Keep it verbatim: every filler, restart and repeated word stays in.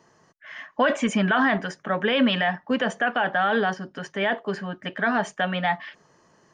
Otsisin lahendust probleemile, kuidas tagada allasutuste jätkusuutlik rahastamine.